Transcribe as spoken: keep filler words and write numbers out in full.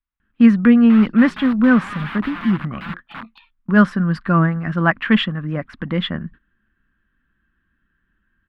He's bringing Mister Wilson for the evening. Wilson was going as electrician of the expedition.